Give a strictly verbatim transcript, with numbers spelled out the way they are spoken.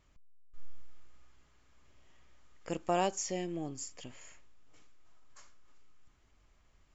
корпорация монстров